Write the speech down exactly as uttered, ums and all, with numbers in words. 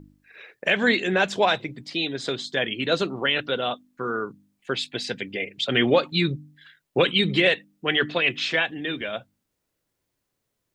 Every, and that's why I think the team is so steady. He doesn't ramp it up for for specific games. I mean, what you what you get when you're playing Chattanooga